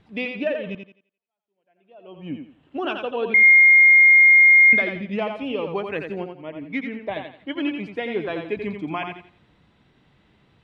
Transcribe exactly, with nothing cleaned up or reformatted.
The girl, the girl love you. Mona somebody that you have seen your boyfriend still want to marry you. Give him time. Even if it's ten years that you take him to marry.